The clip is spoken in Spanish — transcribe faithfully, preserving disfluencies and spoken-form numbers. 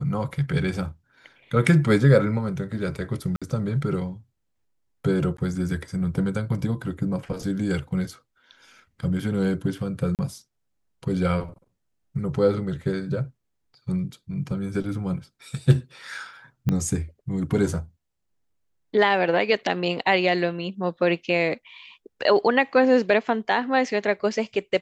No, qué pereza. Creo que puede llegar el momento en que ya te acostumbres también, pero, pero pues desde que se no te metan contigo, creo que es más fácil lidiar con eso. En cambio, si uno ve pues fantasmas, pues ya uno puede asumir que ya son, son también seres humanos. No sé, me voy por esa. La verdad, yo también haría lo mismo porque una cosa es ver fantasmas y otra cosa es que te